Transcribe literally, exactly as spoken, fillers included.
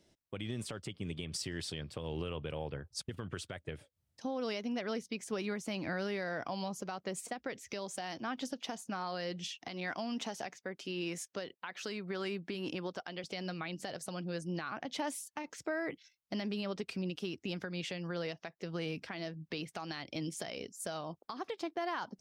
but he didn't start taking the game seriously until a little bit older. It's a different perspective. Totally. I think that really speaks to what you were saying earlier, almost about this separate skill set, not just of chess knowledge and your own chess expertise, but actually really being able to understand the mindset of someone who is not a chess expert, and then being able to communicate the information really effectively, kind of based on that insight. So I'll have to check that out.